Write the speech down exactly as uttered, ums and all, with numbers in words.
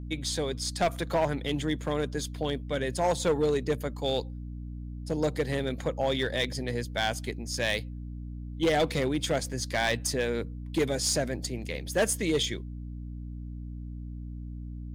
so it's tough to call him injury prone at this point, but it's also really difficult to look at him and put all your eggs into his basket and say, yeah, okay, we trust this guy to give us seventeen games. That's the issue.